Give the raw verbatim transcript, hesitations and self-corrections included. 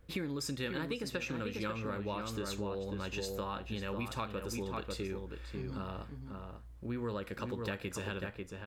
hear and listen to him. And I think especially when I was younger, I watched this role and I just thought, you know, we've talked about this a little bit too. Uh, we were like a couple decades ahead of decades ahead.